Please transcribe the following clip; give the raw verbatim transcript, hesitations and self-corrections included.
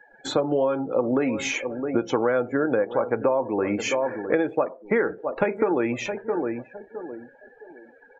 someone a leash that's around your neck, like a dog leash, and it's like, here, take the leash,